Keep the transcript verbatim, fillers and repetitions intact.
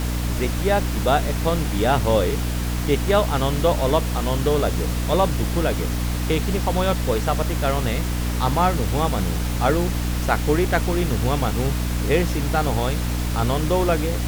যেতিয়া কিবা এখন বিয়া হয় তেতিয়াও আনন্দ অলপ আনন্দও লাগে অলপ দুখো লাগে সেইখিনি সময়ত পইচা পাতি কাৰণে আমাৰ নোহোৱা মানুহ আৰু চাকৰি তাকৰি নোহোৱা মানুহ ঢেৰ চিন্তা নহয় আনন্দও লাগে